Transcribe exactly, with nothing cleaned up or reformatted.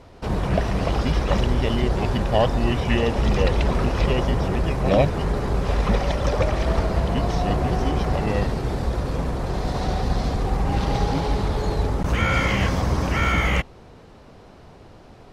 Dann jetzt auf den Park, wo ich hier von der Flugstraße zurückgekommen ja. bin. Jetzt halt nicht Sicht, aber